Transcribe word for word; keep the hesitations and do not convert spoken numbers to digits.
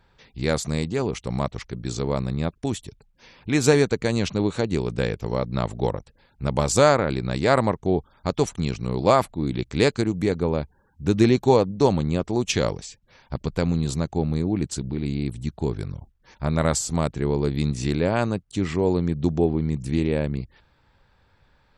Ясное дело, что матушка без Ивана не отпустит. Лизавета, конечно, выходила до этого одна в город. На базар или на ярмарку, а то в книжную лавку или к лекарю бегала. Да далеко от дома не отлучалась. А потому незнакомые улицы были ей в диковину. Она рассматривала вензеля над тяжелыми дубовыми дверями,